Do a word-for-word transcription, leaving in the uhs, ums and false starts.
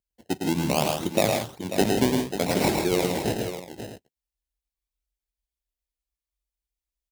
nachgedacht.